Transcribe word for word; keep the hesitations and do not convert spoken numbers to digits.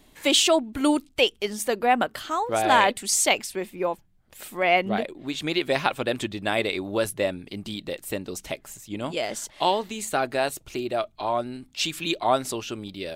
official blue tick Instagram accounts right. lah, to sex with your friend. Right, which made it very hard for them to deny that it was them, indeed, that sent those texts, you know? Yes. All these sagas played out on, chiefly on social media.